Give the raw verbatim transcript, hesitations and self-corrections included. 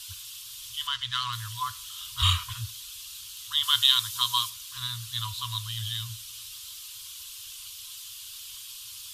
You might be down on your luck. Or you might be on the come up, and then, you know, someone leaves you.